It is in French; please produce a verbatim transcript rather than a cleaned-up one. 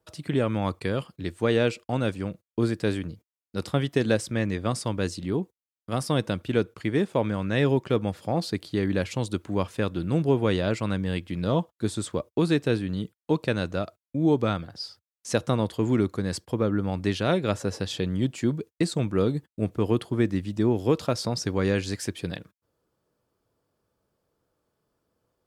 particulièrement à cœur les voyages en avion aux États-Unis. Notre invité de la semaine est Vincent Basilio. Vincent est un pilote privé formé en aéroclub en France et qui a eu la chance de pouvoir faire de nombreux voyages en Amérique du Nord, que ce soit aux États-Unis, au Canada ou aux Bahamas. Certains d'entre vous le connaissent probablement déjà grâce à sa chaîne YouTube et son blog où on peut retrouver des vidéos retraçant ses voyages exceptionnels.